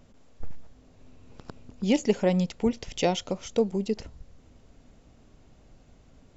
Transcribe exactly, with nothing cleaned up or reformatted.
если хранить пульт в чашках что будет